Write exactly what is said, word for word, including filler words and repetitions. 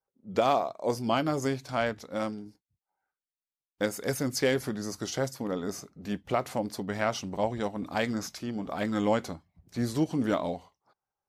da aus meiner Sicht halt ähm, es essentiell für dieses Geschäftsmodell ist, die Plattform zu beherrschen, brauche ich auch ein eigenes Team und eigene Leute. Die suchen wir auch.